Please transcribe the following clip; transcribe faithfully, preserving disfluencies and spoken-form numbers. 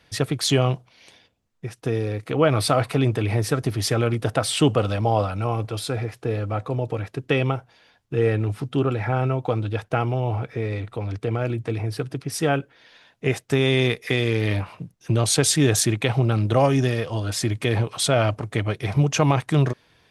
ciencia ficción, este, que bueno, sabes que la inteligencia artificial ahorita está súper de moda, ¿no? Entonces, este, va como por este tema de en un futuro lejano, cuando ya estamos eh, con el tema de la inteligencia artificial, este, eh, no sé si decir que es un androide o decir que es, o sea, porque es mucho más que un